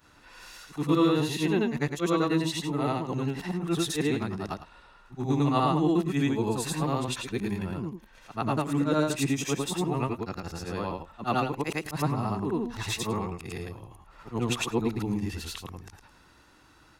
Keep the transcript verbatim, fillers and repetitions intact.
그 시는 백조가 친구나 너는 햄브루스의 말이다. 무궁화호 그리고 세상을 시키게 되면 아마 불과 지리주고 성공할 것 같아서요. 아마 깨끗한 마음으로 다시 돌아올게요. 너무 시끄럽게 도움이 되셨을 겁니다.